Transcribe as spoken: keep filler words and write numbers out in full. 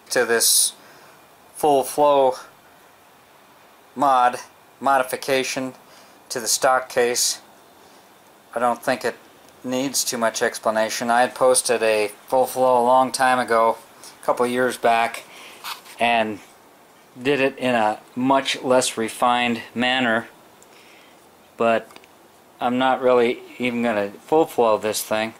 to this full flow mod modification to the stock case. I don't think it needs too much explanation. I had posted a full flow a long time ago, a couple years back, and did it in a much less refined manner, but I'm not really even going to full flow this thing.